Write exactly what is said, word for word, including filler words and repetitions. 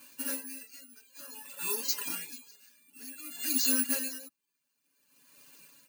Little piece of heaven.